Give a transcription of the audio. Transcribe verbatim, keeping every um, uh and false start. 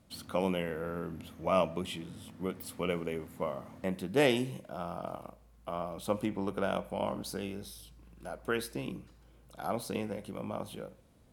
culinary herbs, wild bushes, roots, whatever they require. And today, uh, uh, some people look at our farm and say it's not pristine. I don't say anything. I keep my mouth shut.